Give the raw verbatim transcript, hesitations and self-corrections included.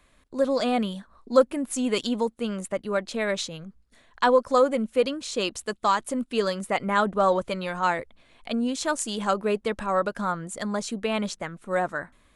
Little Annie, look and see the evil things that you are cherishing. I will clothe in fitting shapes the thoughts and feelings that now dwell within your heart, and you shall see how great their power becomes unless you banish them forever.